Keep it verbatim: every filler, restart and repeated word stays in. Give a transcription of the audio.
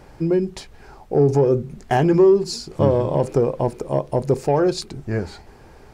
over animals uh, mm-hmm. of the of the of the forest. Yes.